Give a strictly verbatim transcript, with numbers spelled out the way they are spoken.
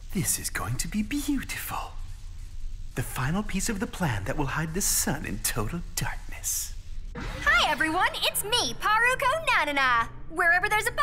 This is going to be beautiful. The final piece of the plan that will hide the sun in total darkness. Hi, everyone. It's me, Paruko Nanana. Wherever there's a